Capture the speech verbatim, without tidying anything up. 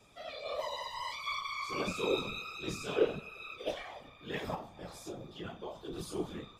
Cela sauve les seuls. Les rares personnes qu'il importe de sauver.